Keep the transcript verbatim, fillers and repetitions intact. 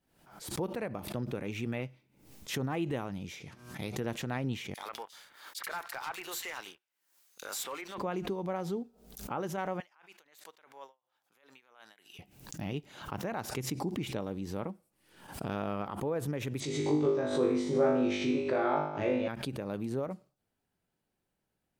spotreba v tomto režime čo najideálnejšia, hej, teda čo najnižšia. Alebo skrátka, aby dosiahli solidnú kvalitu obrazu, ale zároveň, aby to nespotrebovalo veľmi veľa energie. Hej. A teraz, keď si kúpiš televízor uh, a povedzme, že by si si kúpil ten svoj vystývaný štyri ká, hej, nejaký televízor,